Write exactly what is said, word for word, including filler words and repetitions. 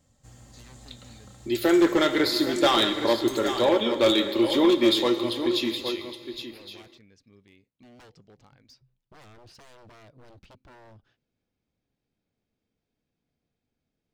Difende con aggressività il proprio territorio dalle intrusioni dei suoi conspecifici.